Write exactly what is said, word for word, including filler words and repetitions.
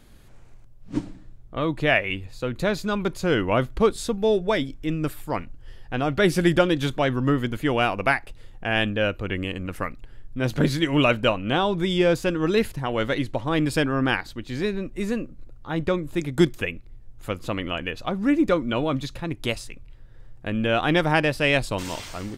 Okay, so test number two. I've put some more weight in the front. And I've basically done it just by removing the fuel out of the back and uh, putting it in the front. And that's basically all I've done. Now the uh, centre of lift, however, is behind the centre of mass, which is, isn't, isn't, I don't think, a good thing for something like this. I really don't know. I'm just kind of guessing. And uh, I never had S A S on last time.